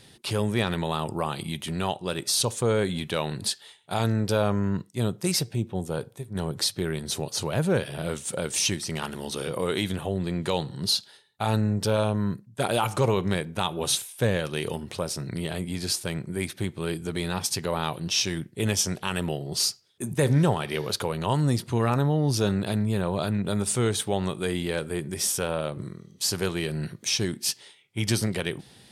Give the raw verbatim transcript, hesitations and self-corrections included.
kill the animal outright. You do not let it suffer. You don't. And, um, you know, these are people that they've no experience whatsoever of, of shooting animals or, or even holding guns. And um, that, I've got to admit, that was fairly unpleasant. Yeah, you just think these people, they're being asked to go out and shoot innocent animals. They've no idea what's going on, these poor animals. And, and you know, and, and the first one that the, uh, the this um, civilian shoots, he doesn't get it